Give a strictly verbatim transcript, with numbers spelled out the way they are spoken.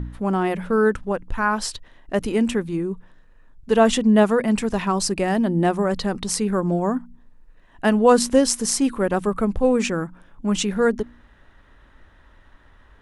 when I had heard what passed at the interview, that I should never enter the house again and never attempt to see her more? And was this the secret of her composure when she heard the